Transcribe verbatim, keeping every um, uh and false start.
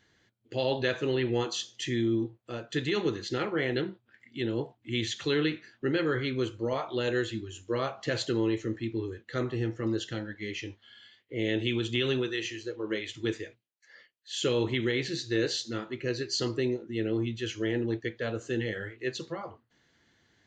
Paul definitely wants to uh, to deal with this. Not random. You know, he's clearly, remember, he was brought letters. He was brought testimony from people who had come to him from this congregation, and he was dealing with issues that were raised with him. So he raises this, not because it's something, you know, he just randomly picked out of thin air. It's a problem.